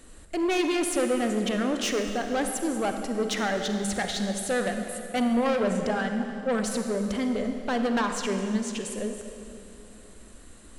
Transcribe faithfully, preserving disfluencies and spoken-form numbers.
It may be asserted as a general truth that less was left to the charge and discretion of servants, and more was done, or superintended, by the masters and mistresses.